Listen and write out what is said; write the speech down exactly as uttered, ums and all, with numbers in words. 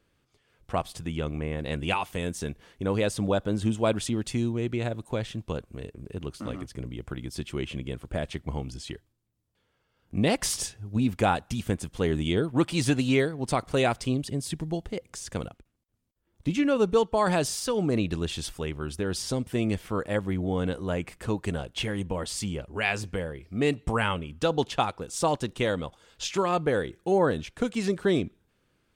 Props to the young man and the offense. And, you know, he has some weapons. Who's wide receiver two? Maybe I have a question, but it, it looks mm-hmm. like it's going to be a pretty good situation again for Patrick Mahomes this year. Next, we've got Defensive Player of the Year, Rookies of the Year. We'll talk playoff teams and Super Bowl picks coming up. Did you know the Built Bar has so many delicious flavors? There's something for everyone like coconut, cherry barcia, raspberry, mint brownie, double chocolate, salted caramel, strawberry, orange, cookies and cream.